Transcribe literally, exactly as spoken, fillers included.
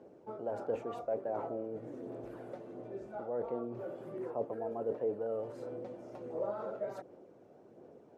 less disrespect at home, working, helping my mother pay bills.